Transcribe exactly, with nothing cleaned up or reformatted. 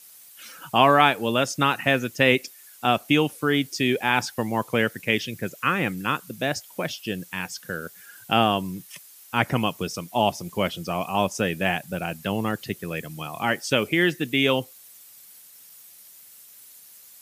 All right. Well, let's not hesitate. Uh, feel free to ask for more clarification because I am not the best question asker. Um, I come up with some awesome questions. I'll, I'll say that, but I don't articulate them well. All right. So here's the deal.